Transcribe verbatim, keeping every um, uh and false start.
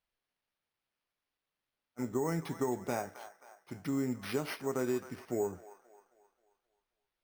I'm going to go back to doing just what I did before.